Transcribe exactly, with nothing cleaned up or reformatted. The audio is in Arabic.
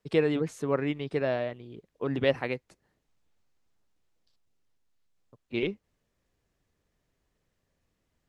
كده دي بس، وريني كده يعني، قول لي باقي الحاجات. اوكي.